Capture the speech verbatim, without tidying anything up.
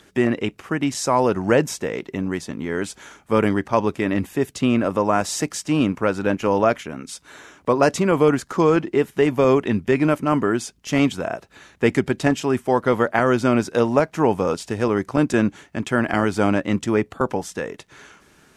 been a pretty solid red state in recent years, voting Republican in fifteen of the last sixteen presidential elections. But Latino voters could, if they vote in big enough numbers, change that. They could potentially fork over Arizona's electoral votes to Hillary Clinton and turn Arizona into a purple state.